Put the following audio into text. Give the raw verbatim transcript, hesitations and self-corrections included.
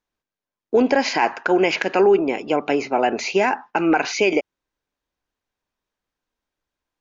Un traçat que uneix Catalunya i el País Valencià amb Marsella.